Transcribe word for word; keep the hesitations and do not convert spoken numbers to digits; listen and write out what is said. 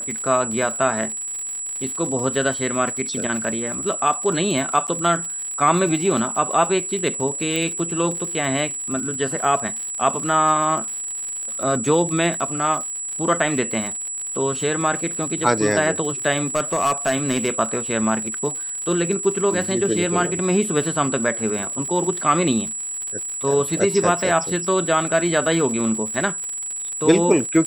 Market का ज्ञाता है, इसको बहुत ज़्यादा शेयर मार्केट की अच्छा जानकारी है। मतलब आपको नहीं है, आप तो अपना काम में बिजी हो ना। अब आप एक चीज़ देखो कि कुछ लोग तो क्या है, मतलब जैसे आप हैं, आप अपना जॉब में अपना पूरा टाइम देते हैं, तो शेयर मार्केट क्योंकि जब हाँ जी हाँ खुलता है जी तो उस टाइम पर तो आप टाइम नहीं दे पाते हो शेयर मार्केट को। तो लेकिन कुछ लोग ऐसे हैं जी जो शेयर बिल्कुल मार्केट में ही सुबह से शाम तक बैठे हुए हैं, उनको और कुछ काम ही नहीं है। अच्छा तो सीधी सी अच्छा बात अच्छा है, अच्छा आपसे अच्छा तो जानकारी ज़्यादा ही होगी उनको, है ना? तो बिल्कुल, क्योंकि